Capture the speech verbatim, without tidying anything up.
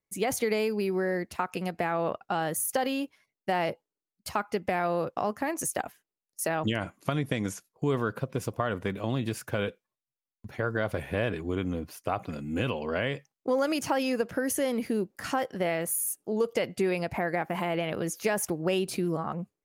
yesterday we were talking about a study that talked about all kinds of stuff. So yeah, funny thing is, whoever cut this apart, if they'd only just cut it a paragraph ahead, it wouldn't have stopped in the middle, right? Well, let me tell you, the person who cut this looked at doing a paragraph ahead, and it was just way too long.